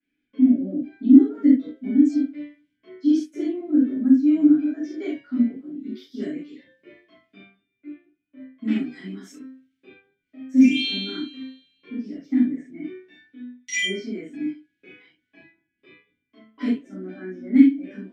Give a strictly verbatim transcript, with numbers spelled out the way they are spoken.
もう今までと同じ、実質今までと同じような形で韓国に行き来ができるようになります。ついにそんな時が来たんですね。嬉しいですね。はい、そんな感じでね、